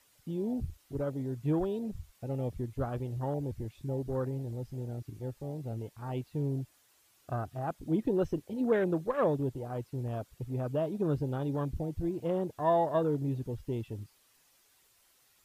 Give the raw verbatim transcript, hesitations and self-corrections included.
you, whatever you're doing. I don't know if you're driving home, if you're snowboarding and listening on some earphones on the iTunes uh, app. Well, you can listen anywhere in the world with the iTunes app. If you have that, you can listen to ninety-one point three and all other musical stations.